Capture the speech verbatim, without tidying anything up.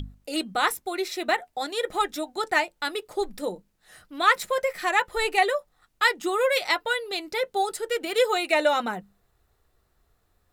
এই বাস পরিষেবার অনির্ভরযোগ্যতায় আমি ক্ষুব্ধ। মাঝপথে খারাপ হয়ে গেল আর জরুরি অ্যাপয়েন্টমেন্টটায় পৌঁছতে দেরি হয়ে গেল আমার!